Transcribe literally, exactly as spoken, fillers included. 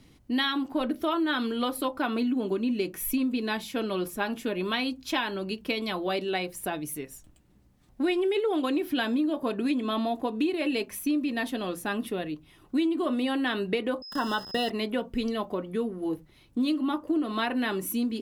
Nam kod tho nam loso kama iluongo ni Lake Simbi National Sanctuary ma ichano gi Kenya Wildlife Services. Winy miluongo ni flamingo kod winy mamoko bire Lake Simbi National Sanctuary. Winy go miyo nam bedo kama ber ne jopinyno kod jowuoth. Nying makuno mar nam Simbi